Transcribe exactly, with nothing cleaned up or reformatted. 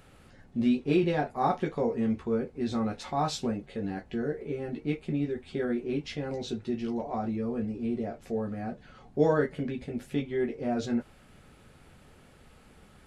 The A D A T optical input is on a Toslink connector, and it can either carry eight channels of digital audio in the A D A T format, or it can be configured as an